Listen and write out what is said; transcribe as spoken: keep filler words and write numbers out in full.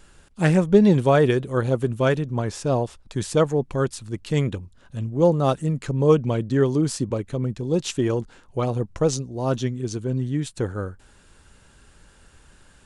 I have been invited, or have invited myself, to several parts of the kingdom, and will not incommode my dear Lucy by coming to Lichfield while her present lodging is of any use to her.